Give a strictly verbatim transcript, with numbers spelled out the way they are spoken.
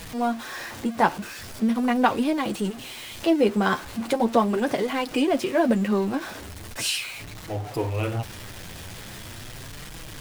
đi tập không năng động như thế này thì cái việc mà trong một tuần mình có thể hai ký là chuyện rất là bình thường á. Một tuần lên